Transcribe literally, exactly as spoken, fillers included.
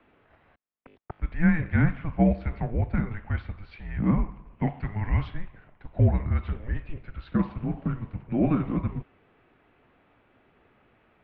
The D A engaged with Vaal Central Water and requested the C E O, Doctor Murusi, to call an urgent meeting to discuss the non-payment of Nola and other